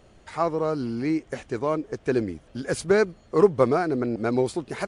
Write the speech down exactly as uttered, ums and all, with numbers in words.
حاضرة لاحتضان التلاميذ. الأسباب ربما أنا من ما وصلتني حتى